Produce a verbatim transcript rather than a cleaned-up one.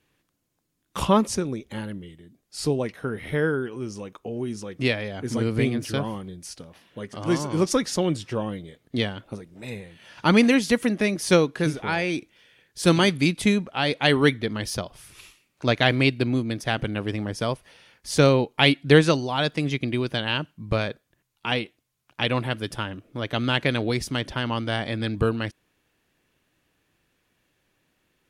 constantly animated. So like her hair is like always like yeah yeah it's like moving and drawn stuff. and stuff. Like oh. it looks like someone's drawing it. Yeah, I was like, man. I mean, there's different things. So because I, so my VTube, I I rigged it myself. Like I made the movements happen and everything myself. So I there's a lot of things you can do with that app, but I I don't have the time. Like I'm not gonna waste my time on that and then burn my.